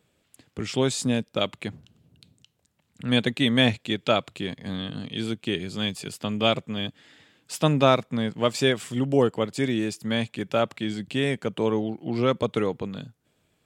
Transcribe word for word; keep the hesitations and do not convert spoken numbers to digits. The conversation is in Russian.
Пришлось снять тапки. У меня такие мягкие тапки э, из Икеи, знаете, стандартные. Стандартные. Во всей, в любой квартире есть мягкие тапки из Икеи, которые у, уже потрепанные.